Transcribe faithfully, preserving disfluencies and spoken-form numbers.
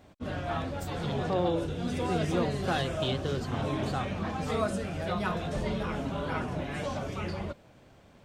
然后运用在别的产物上。